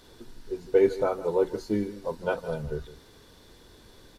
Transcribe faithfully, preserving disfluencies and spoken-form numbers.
is based on the legacy of Netlanders.